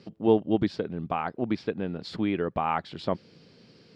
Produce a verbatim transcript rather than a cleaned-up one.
we'll we'll be sitting in box. We'll be sitting in a suite or a box or something.